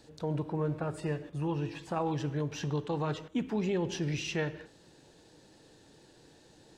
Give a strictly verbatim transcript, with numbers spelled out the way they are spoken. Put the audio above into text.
tą dokumentację złożyć w całość, żeby ją przygotować i później oczywiście